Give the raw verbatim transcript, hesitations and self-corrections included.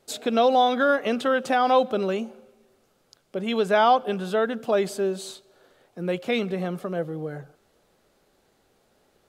could no longer enter a town openly, but he was out in deserted places, and they came to him from everywhere.